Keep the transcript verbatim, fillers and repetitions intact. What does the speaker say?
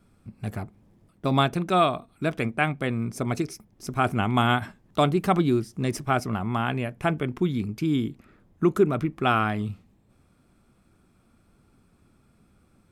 นะครับต่อมาท่านก็รับแต่งตั้งเป็นสมาชิกสภาสนามม้าตอนที่เข้าไปอยู่ในสภาสนามม้าเนี่ยท่านเป็นผู้หญิงที่ลุกขึ้นมาอภิปราย